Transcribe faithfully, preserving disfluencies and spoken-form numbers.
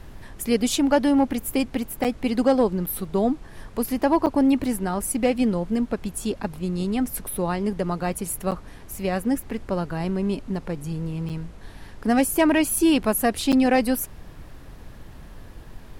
В следующем году ему предстоит предстать перед уголовным судом после того, как он не признал себя виновным по пяти обвинениям в сексуальных домогательствах, связанных с предполагаемыми нападениями. К новостям России по сообщению радио